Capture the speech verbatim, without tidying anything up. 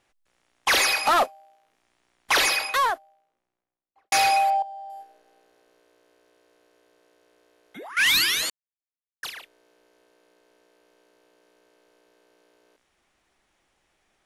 Up! Up!